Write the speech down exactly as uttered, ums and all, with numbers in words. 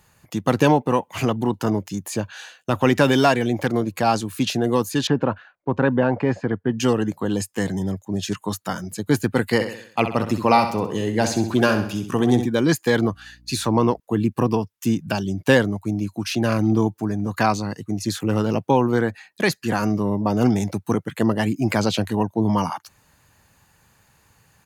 Partiamo però con la brutta notizia. La qualità dell'aria all'interno di case, uffici, negozi, eccetera, potrebbe anche essere peggiore di quella esterna in alcune circostanze. Questo è perché al particolato e ai gas inquinanti provenienti dall'esterno si sommano quelli prodotti dall'interno, quindi cucinando, pulendo casa e quindi si solleva della polvere, respirando banalmente, oppure perché magari in casa c'è anche qualcuno malato.